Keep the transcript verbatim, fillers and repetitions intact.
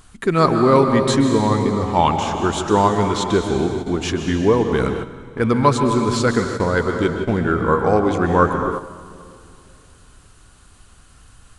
He cannot well be too long in the haunch, or strong in the stifle, which should be well bent, and the muscles in the second thigh of a good pointer are always remarkable.